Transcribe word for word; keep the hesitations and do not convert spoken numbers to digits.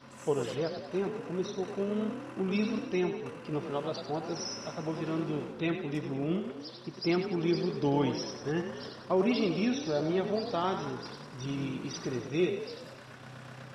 projeto Tempo começou com o livro Tempo, que no final das contas acabou virando Tempo Livro um e Tempo Livro dois. Né? A origem disso é a minha vontade de escrever